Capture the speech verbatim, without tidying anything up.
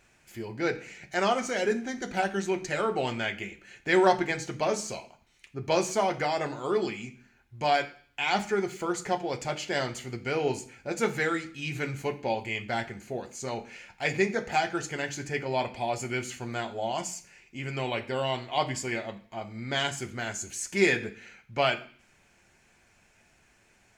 feel good. And honestly, I didn't think the Packers looked terrible in that game. They were up against a buzzsaw. The buzzsaw got them early, but after the first couple of touchdowns for the Bills, that's a very even football game back and forth. So I think the Packers can actually take a lot of positives from that loss, even though like they're on obviously a, a massive, massive skid. But